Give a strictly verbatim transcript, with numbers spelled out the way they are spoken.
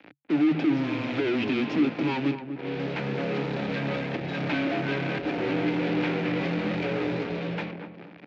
It is very dirty at the moment.